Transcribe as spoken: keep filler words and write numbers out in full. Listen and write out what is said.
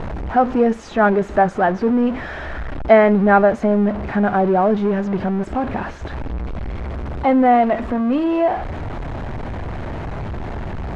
healthiest, strongest, best lives with me. And now that same kind of ideology has become this podcast. And then for me,